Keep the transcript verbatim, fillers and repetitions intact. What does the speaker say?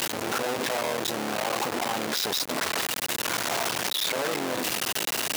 for the grow towers and the aquaponic system. Uh, starting with